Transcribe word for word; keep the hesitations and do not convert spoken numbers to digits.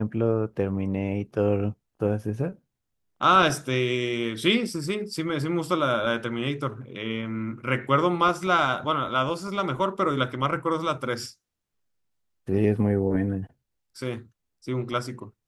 ejemplo, Terminator, todas esas. Ah, este, sí, sí, sí, sí me, sí me gusta la, la de Terminator. Em, recuerdo más la, bueno, la dos es la mejor, pero la que más recuerdo es la tres. Sí, es muy buena. Sí, sí, un clásico.